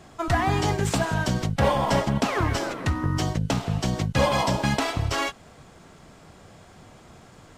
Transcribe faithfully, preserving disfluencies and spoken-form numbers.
I'm dying in the sun.